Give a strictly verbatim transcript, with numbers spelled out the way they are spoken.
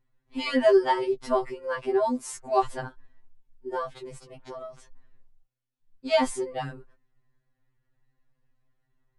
Hear the laddie talking like an old squatter, laughed Mister McDonald. Yes and no.